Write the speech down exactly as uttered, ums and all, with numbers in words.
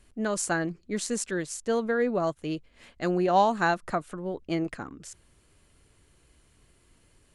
No, son, your sister is still very wealthy, and we all have comfortable incomes.